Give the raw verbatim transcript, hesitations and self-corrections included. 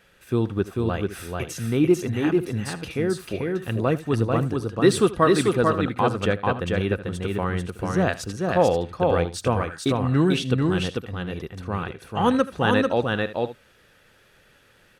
filled with filled life. With life. Its native its inhabitants, inhabitants cared for cared it, and life was, and abundant. Life was abundant. This was partly this was because partly of an because object, of an object that the native Mustafarians possessed, possessed called, called the Bright Star. The Bright Star. It nourished, it the, nourished planet the planet and thrived. And thrived. On the planet, on the planet, all